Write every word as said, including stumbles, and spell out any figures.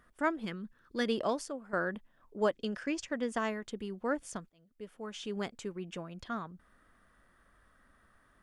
From him, Letty also heard what increased her desire to be worth something before she went to rejoin Tom.